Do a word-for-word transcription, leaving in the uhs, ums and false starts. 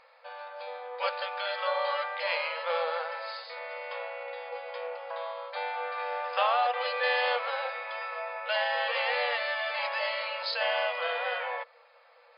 what the good Lord gave us. Thought we never let anything sever.